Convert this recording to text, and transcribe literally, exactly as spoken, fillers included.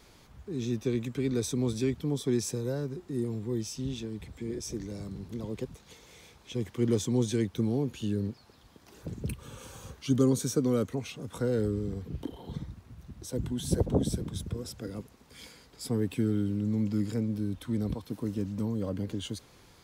J'ai été récupérer de la semence directement sur les salades et on voit ici, j'ai récupéré, c'est de la, de la roquette. J'ai récupéré de la semence directement et puis euh, j'ai balancé ça dans la planche. Après, euh, ça pousse, ça pousse, ça pousse pas, c'est pas grave. De toute façon, avec euh, le nombre de graines de tout et n'importe quoi qu'il y a dedans, il y aura bien quelque chose.